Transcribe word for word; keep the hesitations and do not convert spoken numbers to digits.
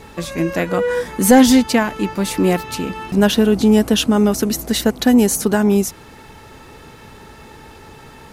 Świętego za życia i po śmierci. W naszej rodzinie też mamy osobiste doświadczenie z cudami.